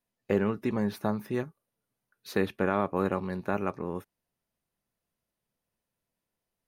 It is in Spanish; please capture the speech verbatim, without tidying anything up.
En última instancia, se esperaba poder aumentar la producción.